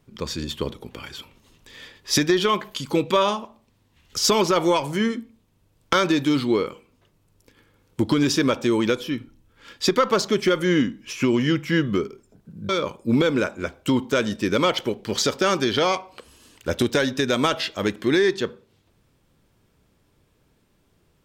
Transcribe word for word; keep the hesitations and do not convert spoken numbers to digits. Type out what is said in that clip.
dans ces histoires de comparaison. C'est des gens qui comparent sans avoir vu un des deux joueurs. Vous connaissez ma théorie là-dessus. C'est pas parce que tu as vu sur YouTube ou même la, la totalité d'un match, pour, pour certains déjà, la totalité d'un match avec Pelé, tu as